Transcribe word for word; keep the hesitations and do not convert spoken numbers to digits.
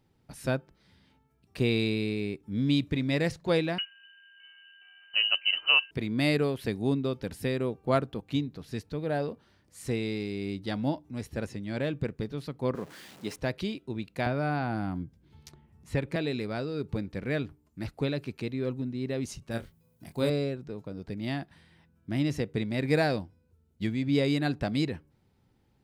que mi primera escuela, primero, segundo, tercero, cuarto, quinto, sexto grado, se llamó Nuestra Señora del Perpetuo Socorro y está aquí ubicada cerca del elevado de Puente Real, una escuela que he querido algún día ir a visitar. Me acuerdo cuando tenía, imagínense, primer grado, yo vivía ahí en Altamira.